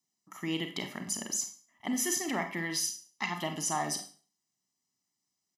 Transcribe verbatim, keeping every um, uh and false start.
creative differences. And assistant directors, I have to emphasize,